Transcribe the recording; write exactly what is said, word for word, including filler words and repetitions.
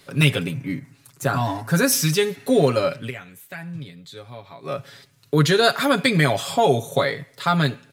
那个领域，这样。哦、可是时间过了两三年之后，好了，我觉得他们并没有后悔他们